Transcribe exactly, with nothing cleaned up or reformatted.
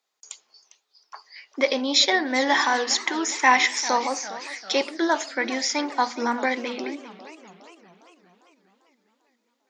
The initial mill housed two sash saws capable of producing of lumber daily.